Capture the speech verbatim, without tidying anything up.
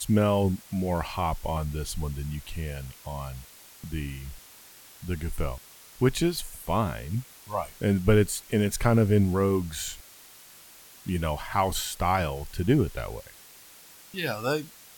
smell more hop on this one than you can on the the Gefell, which is fine, right? And but it's and it's kind of in Rogue's, you know, house style to do it that way. Yeah, they